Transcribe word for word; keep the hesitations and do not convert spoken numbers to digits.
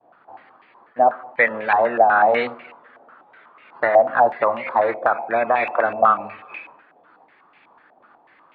นับเป็นหลายหลายแสนอสงไขยกับแล้วได้กระมัง